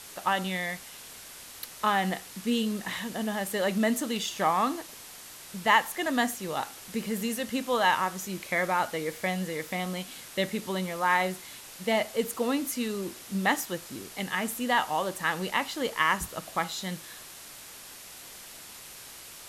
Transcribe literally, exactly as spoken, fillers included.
on your, on being, I don't know how to say it, like mentally strong, that's going to mess you up, because these are people that obviously you care about. They're your friends, they're your family, they're people in your lives that it's going to mess with you. And I see that all the time. We actually asked a question